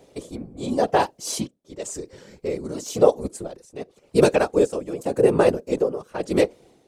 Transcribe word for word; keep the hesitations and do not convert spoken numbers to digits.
新潟漆器です。えー、漆の器ですね。今からおよそよんひゃくねんまえの江戸の初め、